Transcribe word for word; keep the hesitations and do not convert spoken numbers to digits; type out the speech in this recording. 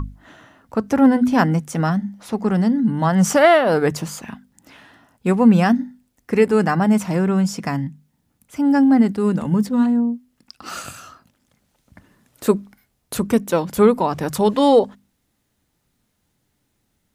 겉으로는 티 안 냈지만 속으로는 만세 외쳤어요. 여보 미안. 그래도 나만의 자유로운 시간. 생각만 해도 너무 좋아요. 아, 좋, 좋겠죠. 좋을 것 같아요. 저도